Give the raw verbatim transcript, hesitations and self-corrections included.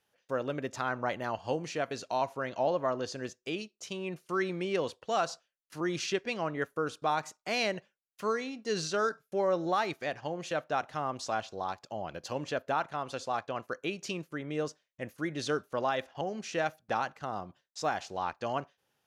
For a limited time right now, Home Chef is offering all of our listeners eighteen free meals, plus free shipping on your first box and free dessert for life at homechef.com slash locked on. That's homechef.com slash locked on for eighteen free meals and free dessert for life. Homechef.com slash locked on.